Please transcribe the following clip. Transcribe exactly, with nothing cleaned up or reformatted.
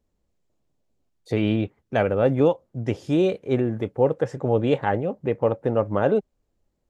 Sí, la verdad yo dejé el deporte hace como diez años, deporte normal,